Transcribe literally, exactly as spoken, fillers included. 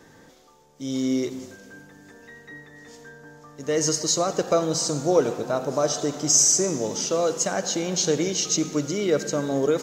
І, і десь застосувати певну символіку, та, побачити якийсь символ, що ця чи інша річ, чи подія в цьому уривку